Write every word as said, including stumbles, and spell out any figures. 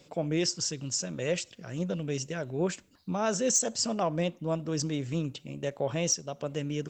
começo do segundo semestre, ainda no mês de agosto, mas excepcionalmente no ano dois mil e vinte, em decorrência da pandemia do